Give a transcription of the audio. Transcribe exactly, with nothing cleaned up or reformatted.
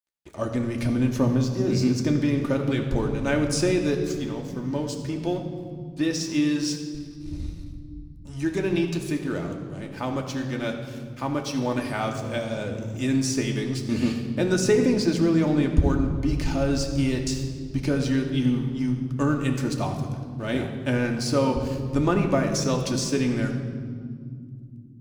are going to be coming in from is, is mm-hmm. it's going to be incredibly important. And I would say that, you know, for most people, this is, you're going to need to figure out, right, how much you're going to, how much you want to have uh, in savings. Mm-hmm. And the savings is really only important because it, because you you you earn interest off of it, right? And so the money by itself just sitting there